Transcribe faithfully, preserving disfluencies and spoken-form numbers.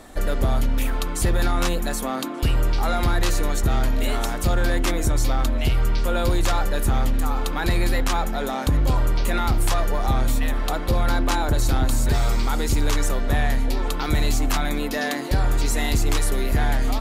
At the bar, sipping on me, that's why. All of my dish, she won't stop. Yeah, I told her to give me some slop. Pull up, we drop the top. My niggas, they pop a lot. Cannot fuck with us. Up through and I buy all the shots. Yeah, my bitch, she looking so bad. I'm in it, she calling me dad. She saying she miss what we had.